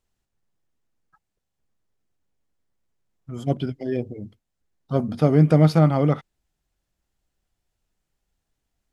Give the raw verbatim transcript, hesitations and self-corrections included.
بالظبط، دي حقيقة فعلا. طب طب انت مثلا هقول لك